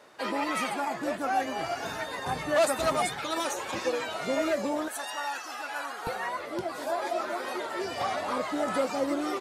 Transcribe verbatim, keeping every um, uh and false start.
Google subscribe करके बस चलो बस चलो बस Google Google subscribe करके आरपीएस जलपाईगुड़ी